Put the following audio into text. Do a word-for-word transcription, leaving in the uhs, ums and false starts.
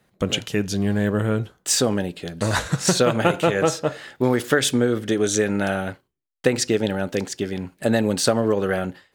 Bunch yeah. of kids in your neighborhood? So many kids. so many kids. When we first moved, it was in uh, Thanksgiving, around Thanksgiving. And then when summer rolled around,